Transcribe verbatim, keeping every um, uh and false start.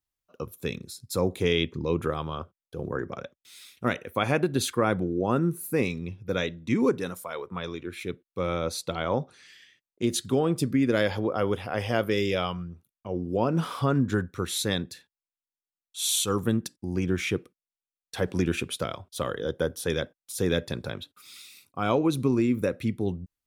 of things. It's okay, low drama, don't worry about it. All right, if I had to describe one thing that I do identify with my leadership uh, style, it's going to be that I, I would I have a um, a one hundred percent servant leadership type leadership style. Sorry, that, that say that say that ten times. I always believe that people